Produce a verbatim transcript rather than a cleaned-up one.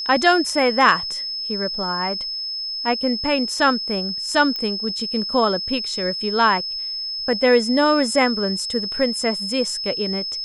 "I don't say that," he replied. "I can paint something, something which you can call a picture if you like, but there is no resemblance to the Princess Ziska in it.